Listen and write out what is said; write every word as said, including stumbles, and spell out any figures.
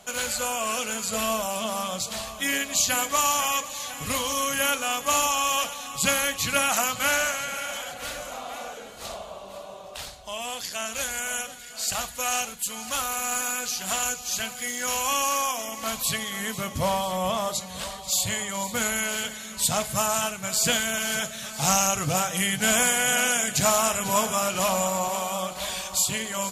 رضا رضاست این شباب روی لبا ذکر همه آخر سفر تو مشهد چه قیامتی به پاس سیوم سفر مثل اربعین کرب و بلاد سیوم